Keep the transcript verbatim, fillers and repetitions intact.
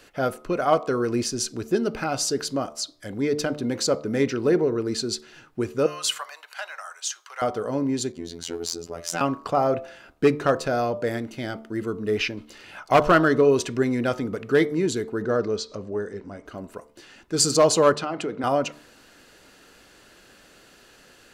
have put out their releases within the past six months, and we attempt to mix up the major label releases with those from independent artists who put out their own music using services like SoundCloud, Big Cartel, Bandcamp, Reverb Nation. Our primary goal is to bring you nothing but great music, regardless of where it might come from. This is also our time to acknowledge